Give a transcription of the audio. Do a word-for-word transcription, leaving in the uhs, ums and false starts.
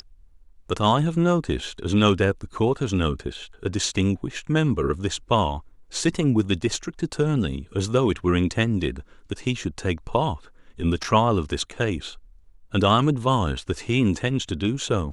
But I have noticed, as no doubt the court has noticed, a distinguished member of this bar sitting with the district attorney as though it were intended that he should take part in the trial of this case, and I am advised that he intends to do so.